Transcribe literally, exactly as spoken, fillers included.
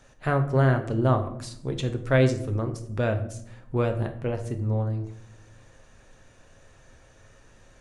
How glad the larks, which are the praised amongst the birds, were that blessed morning!